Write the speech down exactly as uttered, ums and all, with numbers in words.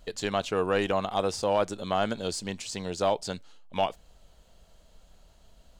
get too much of a read on other sides at the moment. There were some interesting results, and I might